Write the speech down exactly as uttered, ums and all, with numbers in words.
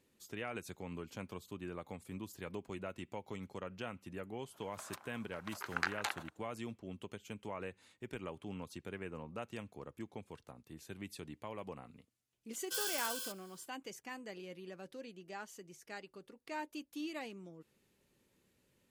Secondo il centro studi della Confindustria, dopo i dati poco incoraggianti di agosto, a settembre ha visto un rialzo di quasi un punto percentuale e per l'autunno si prevedono dati ancora più confortanti. Il servizio di Paola Bonanni. Il settore auto, nonostante scandali e rilevatori di gas di scarico truccati, tira in molto.